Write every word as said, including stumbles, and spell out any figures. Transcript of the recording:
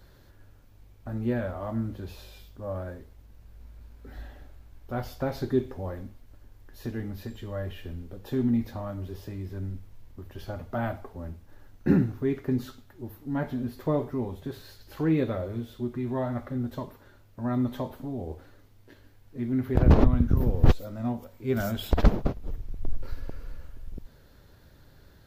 And yeah, I'm just like, that's that's a good point considering the situation, but too many times this season we've just had a bad point. If we'd cons imagine there's twelve draws, just three of those would be right up in the top, around the top four, even if we had nine draws. And then, you know,